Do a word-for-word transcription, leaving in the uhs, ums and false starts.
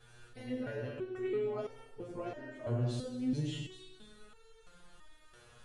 and I like to dream with writers, artists, and musicians.